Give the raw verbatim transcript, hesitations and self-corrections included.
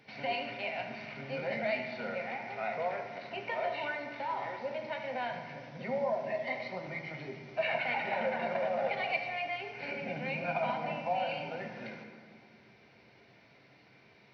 Thank you. You sit right here. He's got the horn self. We've been talking about... You are an excellent maitre d'. Thank you. Can I get you anything? Anything to drink? No, Coffee, tea? Thank you.